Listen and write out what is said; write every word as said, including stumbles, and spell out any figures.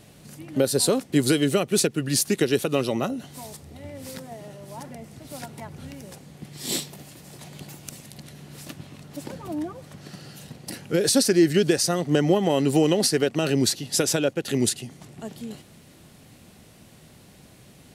Ben c'est ça. Puis vous avez vu en plus la publicité que j'ai faite dans le journal? Ouais, ben c'est ça qu'on a regardé. C'est quoi ton nom? Euh, ça, c'est des vieux descentes, mais moi, mon nouveau nom, c'est Vêtements Rimouski. Ça, ça l'appelle Rimouski. OK.